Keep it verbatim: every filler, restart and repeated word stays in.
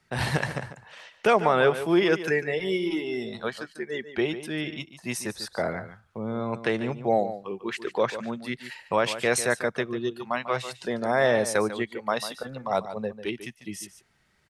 Então, mano, eu fui, eu treinei. Hoje eu treinei peito e, e tríceps, cara. Foi um treininho bom. Eu gosto, eu gosto muito de. Eu acho que essa é a categoria que eu mais gosto de treinar. É essa, é o dia que eu mais fico animado, quando é peito e tríceps.